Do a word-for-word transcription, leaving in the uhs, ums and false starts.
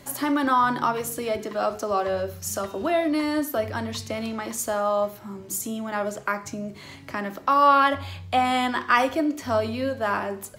As time went on, obviously I developed a lot of self-awareness, like understanding myself, um, seeing when I was acting kind of odd, and I can tell you that